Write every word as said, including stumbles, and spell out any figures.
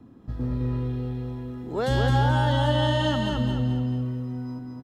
Where I am